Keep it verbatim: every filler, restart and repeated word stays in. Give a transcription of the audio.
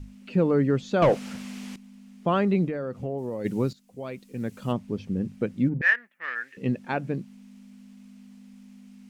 killer yourself. Finding Derek Holroyd was quite an accomplishment, but you then turned in Advent...